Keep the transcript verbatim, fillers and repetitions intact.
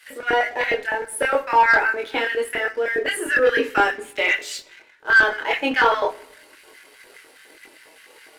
is what I have done so far on the Canada sampler. This is a really fun stitch. Um, I think I'll